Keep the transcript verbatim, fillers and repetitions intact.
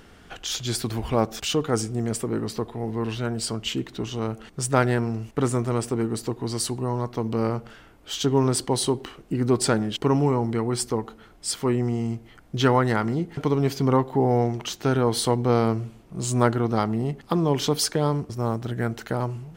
trzydziestu dwóch lat. Przy okazji Dni Miasta Białegostoku wyróżniani są ci, którzy zdaniem prezydenta miasta Białegostoku zasługują na to, by w szczególny sposób ich docenić. Promują Białystok swoimi działaniami. Podobnie w tym roku cztery osoby z nagrodami. Anna Olszewska, znana dyrygentka,